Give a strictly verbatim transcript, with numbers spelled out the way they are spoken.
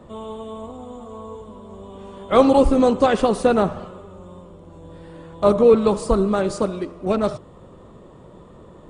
عمره ثمانية عشر سنة، أقول له صل ما يصلي وأنا